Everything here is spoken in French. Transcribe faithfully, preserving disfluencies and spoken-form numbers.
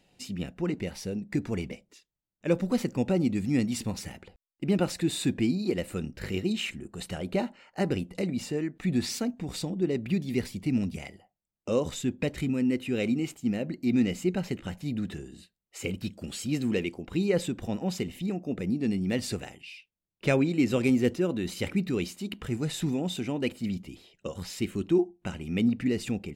aussi bien pour les personnes que pour les bêtes. Alors pourquoi cette campagne est devenue indispensable ? Eh bien parce que ce pays à la faune très riche, le Costa Rica, abrite à lui seul plus de cinq pour cent de la biodiversité mondiale. Or, ce patrimoine naturel inestimable est menacé par cette pratique douteuse. Celle qui consiste, vous l'avez compris, à se prendre en selfie en compagnie d'un animal sauvage. Car oui, les organisateurs de circuits touristiques prévoient souvent ce genre d'activité. Or, ces photos, par les manipulations qu'elles